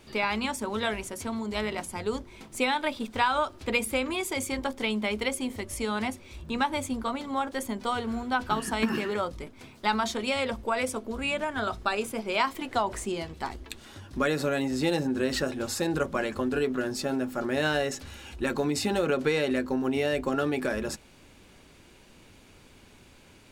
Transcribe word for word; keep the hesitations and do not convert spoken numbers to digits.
Este año, según la Organización Mundial de la Salud, se han registrado trece mil seiscientas treinta y tres infecciones y más de cinco mil muertes en todo el mundo a causa de este brote, la mayoría de los cuales ocurrieron en los países de África Occidental. Varias organizaciones, entre ellas los Centros para el Control y Prevención de Enfermedades, la Comisión Europea y la Comunidad Económica de los